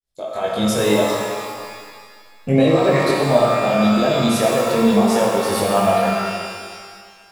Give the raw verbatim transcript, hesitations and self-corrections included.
cada quince días. Y me di cuenta que estoy como, para mi plan inicial, estoy demasiado posicionado en la red.